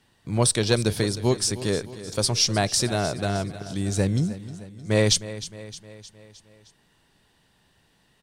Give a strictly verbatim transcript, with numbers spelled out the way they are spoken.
Moi, ce que j'aime de Facebook, c'est que, de toute façon, je suis maxé dans, dans les amis, mais je,